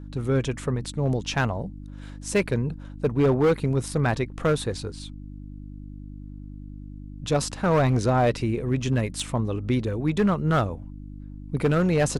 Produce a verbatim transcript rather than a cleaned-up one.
diverted from its normal channel. Second, that we are working with somatic processes. Just how anxiety originates from the libido, we do not know. We can only ascertain